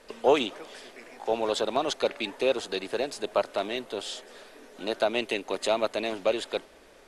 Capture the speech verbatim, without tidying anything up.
Hoy, como los hermanos carpinteros de diferentes departamentos, netamente en Cochabamba tenemos varios carpinteros